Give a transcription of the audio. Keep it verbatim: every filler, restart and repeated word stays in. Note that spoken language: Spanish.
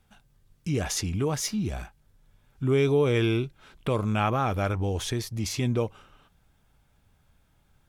Y así lo hacía. Luego él tornaba a dar voces, diciendo: